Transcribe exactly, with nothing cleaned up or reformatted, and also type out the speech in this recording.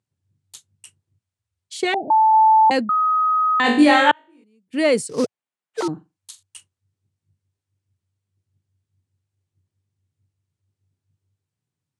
Ṣé ẹ̀gbọ́n tàbí arábìnrin Grace Olúṣọ̀nà?